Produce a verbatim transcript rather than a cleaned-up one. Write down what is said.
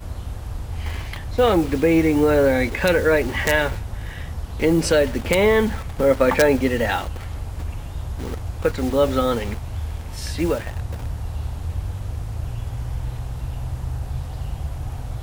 So I'm debating whether I cut it right in half inside the can or if I try and get it out. I'm gonna put some gloves on and see what happens.